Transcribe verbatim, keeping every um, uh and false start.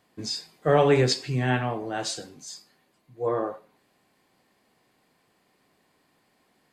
His earliest piano lessons were